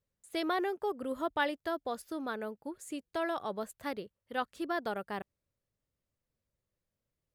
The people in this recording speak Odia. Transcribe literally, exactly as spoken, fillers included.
ସେମାନଙ୍କ ଗୃହପାଳିତ ପଶୁମାନଙ୍କୁ ଶୀତଳ ଅବସ୍ଥାରେ ରଖିବା ଦରକାର ।